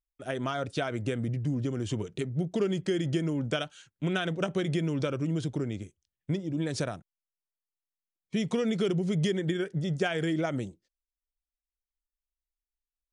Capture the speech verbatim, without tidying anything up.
ay maa yor caabi gem bi di duul jëmale suba te bu chroniqueur yi génnewul dara mun naa ne bu rappeur yi génnewul dara duñu mës a chroniquer nit ñi duñu leen seetaan fii chroniqueur bu fi génn di jaay rëy làmmiñ